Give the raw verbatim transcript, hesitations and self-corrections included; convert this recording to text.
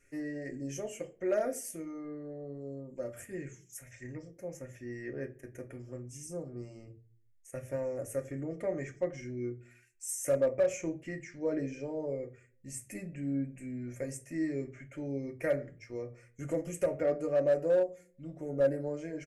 Et les gens sur place, euh, bah après, ça fait longtemps, ça fait ouais, peut-être un peu moins de dix ans, mais ça fait un- ça fait longtemps, mais je crois que je ça m'a pas choqué, tu vois, les gens, euh, ils étaient de, de, enfin, ils étaient euh, plutôt euh, calmes, tu vois. Vu qu'en plus, t'es en période de Ramadan, nous, quand on allait manger,